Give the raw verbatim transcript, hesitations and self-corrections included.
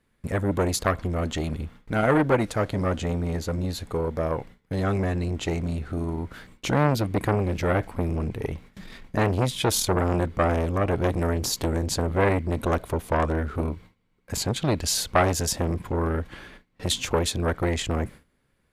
everybody's talking about Jamie. Now, Everybody Talking About Jamie is a musical about a young man named Jamie who dreams of becoming a drag queen one day. And he's just surrounded by a lot of ignorant students and a very neglectful father who essentially despises him for his choice in recreational